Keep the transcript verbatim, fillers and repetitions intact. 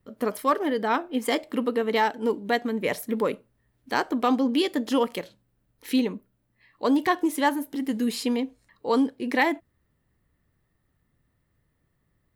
трансформеры, да, и взять, грубо говоря, ну, Бэтмен-верс, любой, да, то Бамблби — это Джокер, фильм. Он никак не связан с предыдущими, он играет